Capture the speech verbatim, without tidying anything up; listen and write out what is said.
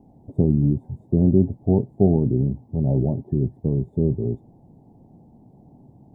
So use standard port forwarding when I want to expose servers.